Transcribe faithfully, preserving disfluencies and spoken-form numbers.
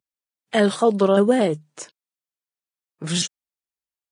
الخضروات.